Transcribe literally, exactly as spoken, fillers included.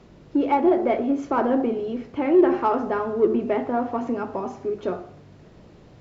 He added that his father believed tearing the house down would be better for Singapore's future